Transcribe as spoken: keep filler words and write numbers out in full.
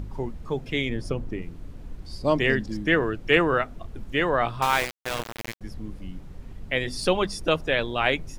co- cocaine or something. Something. They were they were they were a high in this movie, and there's so much stuff that I liked